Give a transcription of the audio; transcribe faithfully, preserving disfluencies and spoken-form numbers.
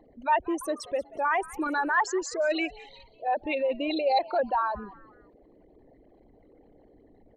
dva tisoč petnajst smo na naši šoli priredili Eko dan.